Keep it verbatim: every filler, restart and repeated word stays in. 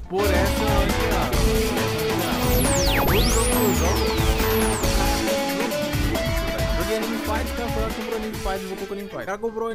por essa aqui, ó. Todos os outros jogos. Joguei Anime Fight, cara, foi lá que comprou Anime Fight e voltou com o Anime Fight. O cara comprou